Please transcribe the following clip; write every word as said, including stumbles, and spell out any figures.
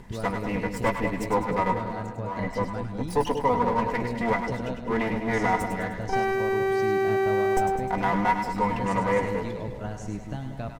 something that's definitely been spoken about and it's such a problem thing to do after such a brilliant year last year, and now Max is going to run away with it.